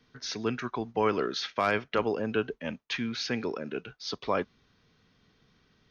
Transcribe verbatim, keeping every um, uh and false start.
Cylindrical boilers, five double-ended and two single-ended, supplied.